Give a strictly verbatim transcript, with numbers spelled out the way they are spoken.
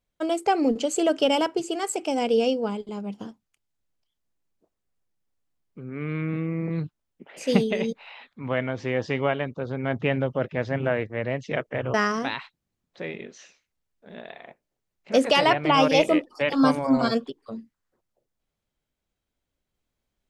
No está mucho. Si lo quiere a la piscina, se quedaría igual, la verdad. Mm, Sí, bueno, si es igual, entonces no entiendo por qué hacen la diferencia, pero ¿verdad? bah, sí, es- eh, creo Es que que a sería la mejor playa es un eh, ver poquito más como, romántico.